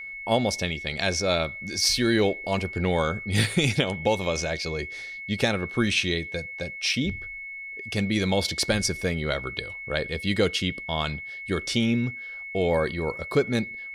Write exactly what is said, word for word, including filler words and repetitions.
almost anything. As a serial entrepreneur, you know, both of us actually, you kind of appreciate that that cheap can be the most expensive thing you ever do, right? If you go cheap on your team or your equipment